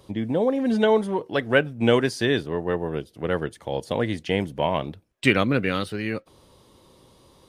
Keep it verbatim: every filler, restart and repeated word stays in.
Dude, no one even knows what like Red Notice is or whatever it's, whatever it's called. It's not like he's James Bond. Dude, I'm going to be honest with you.